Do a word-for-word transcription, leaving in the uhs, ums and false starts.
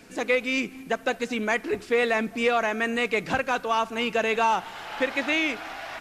सकेगी जब तक किसी मैट्रिक फेल एमपीए और एमएनए के घर का तवाफ नहीं करेगा, फिर किसी